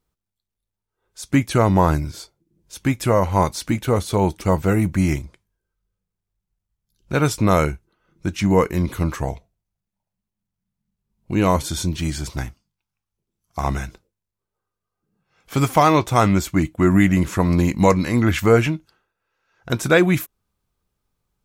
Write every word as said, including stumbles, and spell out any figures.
Speak to our minds, speak to our hearts, speak to our souls, to our very being. Let us know that you are in control. We ask this in Jesus' name. Amen. For the final time this week, we're reading from the Modern English Version, and today we